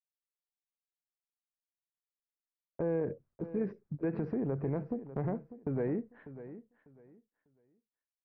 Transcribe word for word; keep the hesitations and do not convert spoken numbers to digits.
Eh, sí, de hecho sí, la atinaste. Ajá, desde ahí.